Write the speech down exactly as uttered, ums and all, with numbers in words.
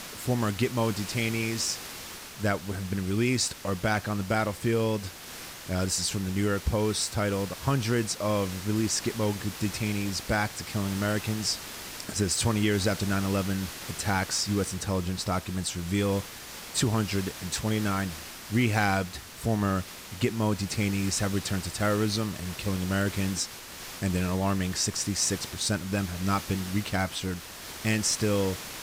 former Gitmo detainees that have been released are back on the battlefield. Uh, this is from the New York Post, titled "Hundreds of Released Gitmo Detainees Back to Killing Americans." It says twenty years after nine eleven attacks, U S intelligence documents reveal two hundred twenty-nine rehabbed former Gitmo detainees have returned to terrorism and killing Americans, and an alarming sixty-six percent of them have not been recaptured and still